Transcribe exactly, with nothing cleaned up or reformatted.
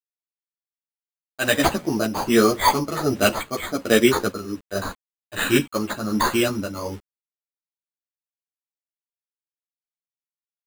En aquesta convenció són presentats força previs de productes, així com s'anuncien de nous.